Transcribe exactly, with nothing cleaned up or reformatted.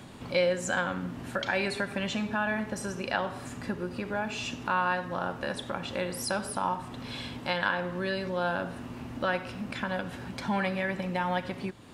is um, for I use for finishing powder. This is the e l f Kabuki brush. I love this brush. It is so soft, and I really love like kind of toning everything down. Like if you